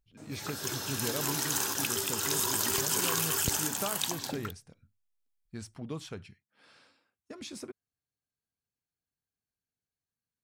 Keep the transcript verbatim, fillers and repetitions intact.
Jeszcze jesteśmy Krywiera, bo już jest pół do trzeciej, jest do dziesiątej, ja mnie wpisuję, tak, jeszcze jestem. Jest pół do trzeciej. Ja myślę sobie,